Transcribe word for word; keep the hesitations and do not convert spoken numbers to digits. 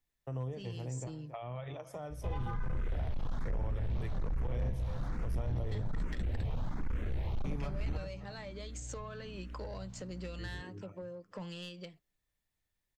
una novia que a ella Sí, le sí. encantaba bailar salsa y yo como que, ah, qué bola, rico, pues, cosas de la vida. Que bueno, Imagínate, déjala a ella ahí sola y cónchale, yo sí, nada que no, puedo con ella.